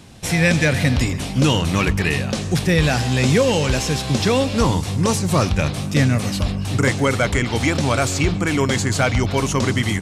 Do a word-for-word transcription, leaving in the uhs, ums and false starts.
Presidente argentino. No, no le crea. ¿Usted las leyó o las escuchó? No, no hace falta. Tiene razón. Recuerda que el gobierno hará siempre lo necesario por sobrevivir.